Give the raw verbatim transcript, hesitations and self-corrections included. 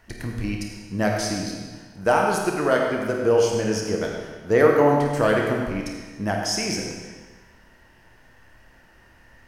to compete next season. That is the directive that Bill Schmidt has given. They are going to try to compete next season.